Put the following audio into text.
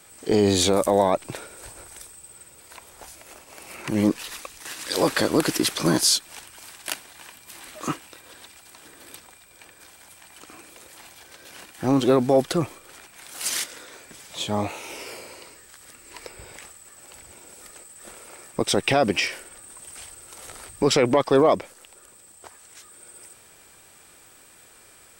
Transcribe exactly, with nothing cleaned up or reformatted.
is uh, a lot. I mean, look at look at these plants. That one's got a bulb too. So looks like cabbage. Looks like broccoli rub.